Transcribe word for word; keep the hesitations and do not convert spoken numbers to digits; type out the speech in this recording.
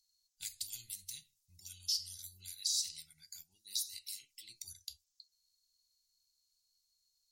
Actualmente, vuelos no regulares se llevan a cabo desde el helipuerto.